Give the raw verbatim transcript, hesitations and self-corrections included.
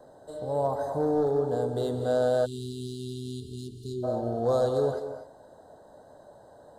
يفرحون بما آتوا